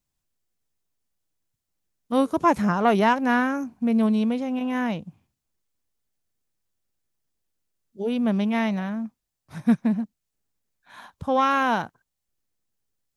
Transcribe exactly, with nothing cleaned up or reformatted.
เออก็ผัดหาอร่อยยากนะเมนูนี้ไม่ใช่ง่ายๆอุ้ยมันไม่ง่ายนะเพราะว่า